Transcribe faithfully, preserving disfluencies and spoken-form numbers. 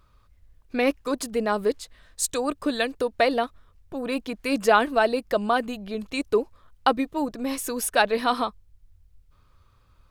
ਮੈਂ ਕੁੱਝ ਦਿਨਾਂ ਵਿੱਚ ਸਟੋਰ ਖੁੱਲ੍ਹਣ ਤੋਂ ਪਹਿਲਾਂ ਪੂਰੇ ਕੀਤੇ ਜਾਣ ਵਾਲੇ ਕੰਮਾਂ ਦੀ ਗਿਣਤੀ ਤੋਂ ਅਭਿਭੂਤ ਮਹਿਸੂਸ ਕਰ ਰਿਹਾ ਹਾਂ।